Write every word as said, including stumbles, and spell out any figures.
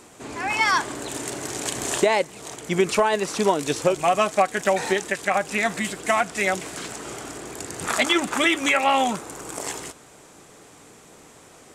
Hurry up. Dad, you've been trying this too long. Just hook. Motherfucker don't fit the goddamn piece of goddamn. And you leave me alone.